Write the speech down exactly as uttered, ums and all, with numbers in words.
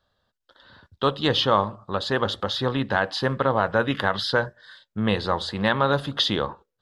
Tot i això, la seva especialitat sempre va dedicar-se més al cinema de ficció.